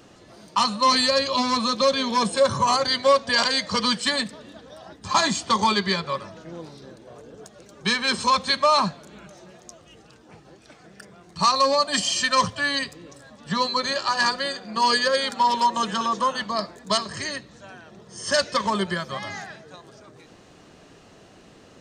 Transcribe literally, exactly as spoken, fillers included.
از ناحیه آوازداری واسه خواهر ما دهه کدوچی پنج تا غالبیت دارد. بیبی فاطمه پهلوان شناختی جمهوری همین ناحیه مولانا جلال‌الدین بلخی سه تا غالبیت دارد.